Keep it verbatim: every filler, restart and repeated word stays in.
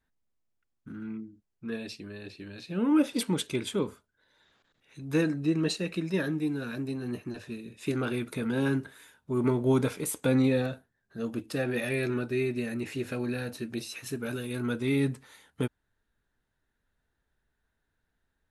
مم، ماشي ماشي ماشي، هو ما فيش مشكل. شوف، دي, دي المشاكل دي عندنا عندنا نحن في في المغرب كمان، وموجودة في إسبانيا. لو بتتابع ريال مدريد، يعني في فاولات بتحسب على ريال مدريد.